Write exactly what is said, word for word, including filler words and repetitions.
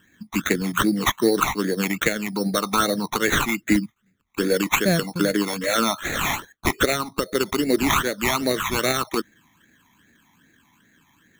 che nel giugno scorso gli americani bombardarono tre siti della ricerca certo. nucleare iraniana, e Trump per primo disse abbiamo azzerato